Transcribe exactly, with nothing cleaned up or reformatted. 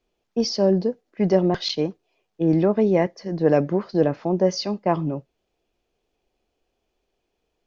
Isolde Pludermacher est lauréate de la bourse de la Fondation Carnot.